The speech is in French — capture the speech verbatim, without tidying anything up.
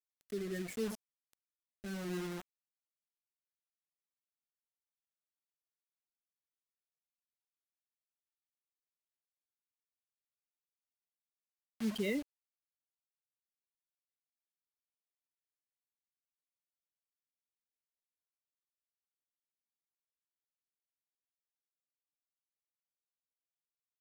c'est les mêmes choses. Euh... Ok.